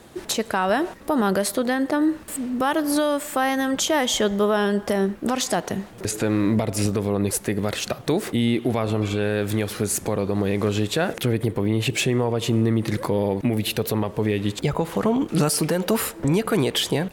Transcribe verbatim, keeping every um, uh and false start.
ciekawe, pomaga studentom. W bardzo fajnym czasie odbywają te warsztaty. Jestem bardzo zadowolony z tych warsztatów i uważam, że wniosły sporo do mojego życia. Człowiek nie powinien się przejmować innymi, tylko mówić to, co ma powiedzieć. Jako forum dla studentów niekoniecznie.